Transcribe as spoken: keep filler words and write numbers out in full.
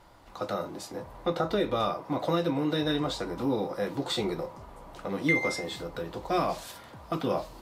方なんですね。例えば、まあ、この間問題になりましたけど、えボクシングのあの井岡選手だったりとか、あとは